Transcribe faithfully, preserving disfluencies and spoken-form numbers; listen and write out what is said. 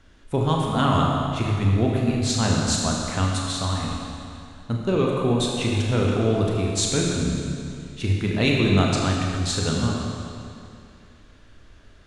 For half an hour she had been walking in silence by the Count's side, and though of course she had heard all that he had spoken, she had been able in that time to consider much.